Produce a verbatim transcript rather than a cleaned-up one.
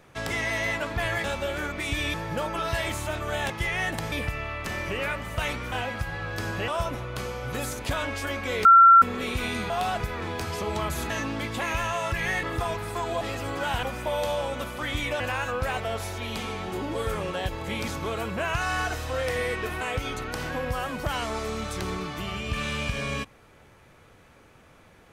In America there be no place unreckoned. I'm thankful this country gave me, so I'll spend me counting, vote for what is right for the freedom. And I'd rather see the world at peace, but I'm not afraid to fight. Oh, I'm proud to